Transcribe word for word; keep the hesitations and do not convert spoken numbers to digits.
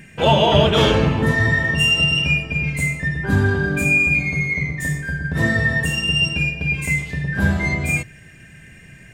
오는